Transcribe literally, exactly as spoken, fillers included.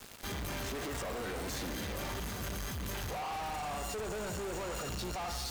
其实可以找那个容器。哇，这个真的是会很激发